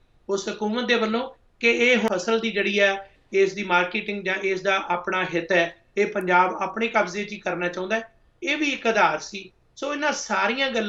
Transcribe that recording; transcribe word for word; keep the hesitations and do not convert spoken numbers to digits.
उस हुकूमत के वलों कि ये फसल की जिहड़ी है इसकी मार्केटिंग जां इसका अपना हित है ये पंजाब अपने कब्जे च ही करना चाहुंदा है। ये भी एक आधार सी। सो इन्हां सारियां गल्लां